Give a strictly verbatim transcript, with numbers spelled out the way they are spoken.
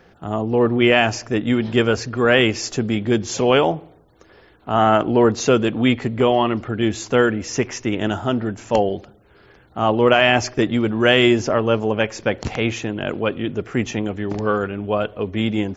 Uh, Lord, we ask that you would give us grace to be good soil, uh, Lord, so that we could go on and produce thirty, sixty, and one hundred fold. Uh, Lord, I ask that you would raise our level of expectation at what you, the preaching of your word and what obedience